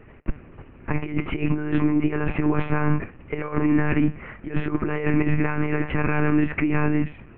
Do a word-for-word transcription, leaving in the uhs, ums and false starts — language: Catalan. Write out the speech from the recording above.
Aquell xic no desmentia la seua sang, era ordinari, i el seu plaer més gran era xerrar amb les criades.